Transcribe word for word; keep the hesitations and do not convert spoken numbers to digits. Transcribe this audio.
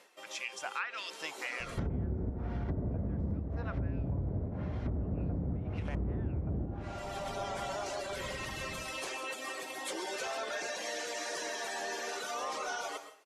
a chance. I don't think they have a chance. But there's something about the last week and a half.